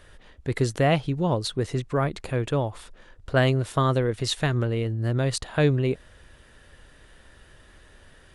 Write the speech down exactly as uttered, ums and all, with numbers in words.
because there he was with his bright coat off, playing the father of his family in their most homely